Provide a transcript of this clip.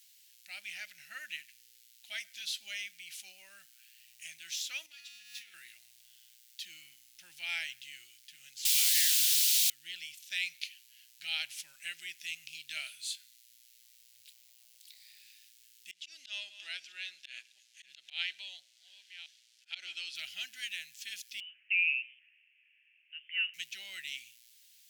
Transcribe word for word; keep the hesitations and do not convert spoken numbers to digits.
Probably haven't heard it quite this way before, and there's so much material to provide you, to inspire, to really thank God for everything He does. Did you know, brethren, that in the Bible, out of those one hundred fifty, majority